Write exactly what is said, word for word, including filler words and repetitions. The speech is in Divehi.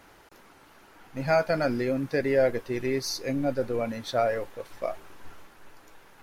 ނިހާތަނަށް ލިޔުންތެރިޔާގެ ތިރީސް އެއް އަދަދު ވަނީ ޝާއިޢުކޮށްފަ